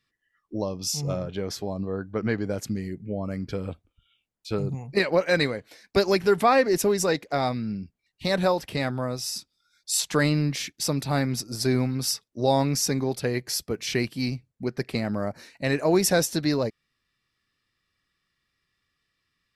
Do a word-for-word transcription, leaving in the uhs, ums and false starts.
loves mm-hmm. uh, Joe Swanberg, but maybe that's me wanting to to mm-hmm. yeah. Well, anyway, but like their vibe, it's always like um, handheld cameras, strange sometimes zooms, long single takes, but shaky with the camera, and it always has to be like